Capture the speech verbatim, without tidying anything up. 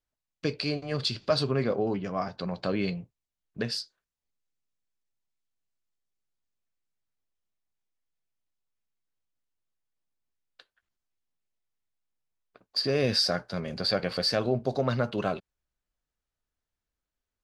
pequeños chispazos que uno diga, uy, ya va, esto no está bien. ¿Ves? Sí, exactamente. O sea, que fuese algo un poco más natural.